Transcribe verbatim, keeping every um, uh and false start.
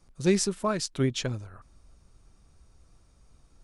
They suffice to each other.